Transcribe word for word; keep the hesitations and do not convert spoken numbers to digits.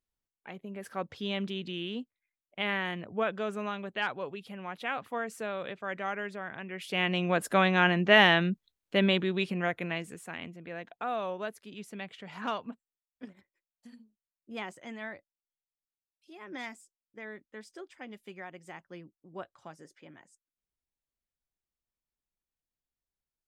I think it's called P M D D. And what goes along with that, what we can watch out for. So if our daughters aren't understanding what's going on in them, then maybe we can recognize the signs and be like, oh, let's get you some extra help. Yes. And they're P M S, they're they're still trying to figure out exactly what causes P M S.